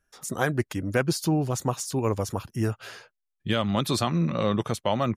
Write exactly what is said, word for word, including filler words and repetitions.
einen Einblick geben. Wer bist du, was machst du oder was macht ihr? Ja, moin zusammen, äh, Lukas Baumann,